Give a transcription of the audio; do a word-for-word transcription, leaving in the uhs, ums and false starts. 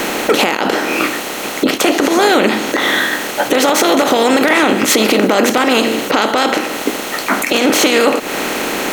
cab. You can take the balloon. There's also the hole in the ground, so you can Bugs Bunny pop up into